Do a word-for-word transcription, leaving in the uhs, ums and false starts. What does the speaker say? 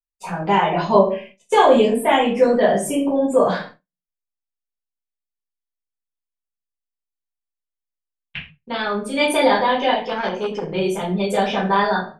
强大，然后笑迎下一周的新工作。那我们今天先聊到这儿，正好也可以准备一下，明天就要上班了。